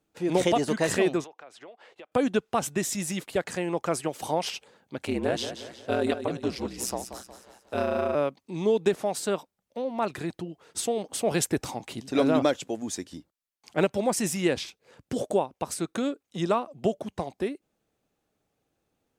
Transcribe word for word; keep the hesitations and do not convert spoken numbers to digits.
pu créer des occasions. Il n'y a pas eu de passe décisive qui a créé une occasion franche. Il n'y a pas eu de jolis centres. Euh, nos défenseurs ont malgré tout sont, sont restés tranquilles. C'est l'homme du match pour vous, c'est qui? Alors pour moi, c'est Ziyech. Pourquoi? Parce qu'il a beaucoup tenté.